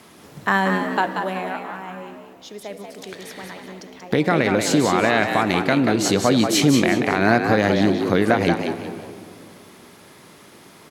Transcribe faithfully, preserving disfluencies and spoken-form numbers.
Um, but where I, she was able to do this when I indicated. 比較尼律師話咧，范尼根女士可以簽名，但係咧佢係要佢咧係